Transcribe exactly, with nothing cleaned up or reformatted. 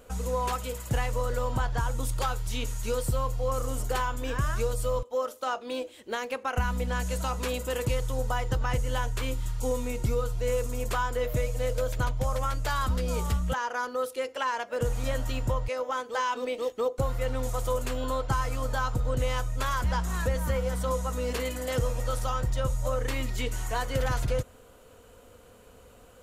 Aqui, trai voluma dal buscovci. Io so por rusgami, io so por stop me. Nanche parami, nanche stop me. Perché tu baita baiti lanti. Come Dios de mi bande fake niggas nan por wantami. Clara nos que clara, pero tien tipo que wantami. No confia en un paso ni uno te ayuda porque no es nada. Pensé yo so pa mi real nego, puto soncho for real G. Radi rasque